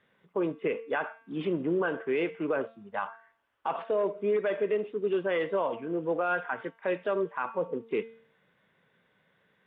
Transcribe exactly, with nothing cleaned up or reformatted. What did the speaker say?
포인트, 약 이십육만 표에 불과했습니다. 앞서 구일 발표된 출구조사에서 윤 후보가 사십팔 점 사 퍼센트,